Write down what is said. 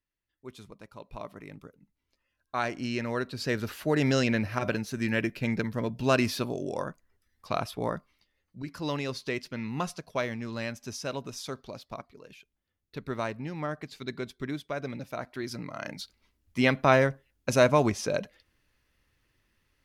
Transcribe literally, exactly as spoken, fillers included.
which is what they called poverty in Britain, that is in order to save the forty million inhabitants of the United Kingdom from a bloody civil war, class war, we colonial statesmen must acquire new lands to settle the surplus population, to provide new markets for the goods produced by them in the factories and mines. The empire, as I have always said,